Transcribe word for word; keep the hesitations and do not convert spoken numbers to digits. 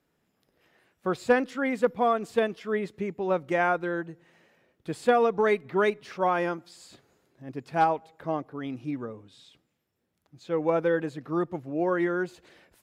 For centuries upon centuries, people have gathered to celebrate great triumphs and to tout conquering heroes. And so whether it is a group of warriors